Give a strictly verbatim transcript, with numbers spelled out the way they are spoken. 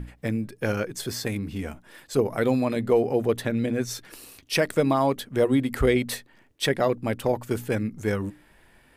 And uh, it's the same here. So I don't want to go over ten minutes. Check them out. They're really great. Check out my talk with them. They're